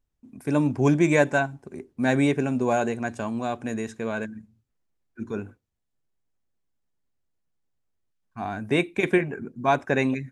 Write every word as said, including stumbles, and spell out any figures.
Film भूल भी गया था, तो मैं भी ये फिल्म दोबारा देखना चाहूंगा अपने देश के बारे में। बिल्कुल। हाँ, देख के फिर बात करेंगे।